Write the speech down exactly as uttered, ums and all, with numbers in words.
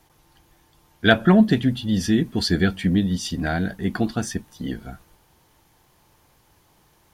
La plante est utilisée pour ses vertus médicinales et contraceptives.